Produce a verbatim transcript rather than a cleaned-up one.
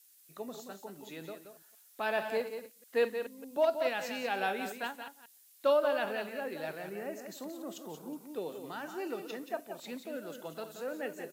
y cómo se están conduciendo para que te bote así a la vista toda la realidad. Y la realidad es que son unos corruptos. Más del ochenta por ciento de los contratos, eran el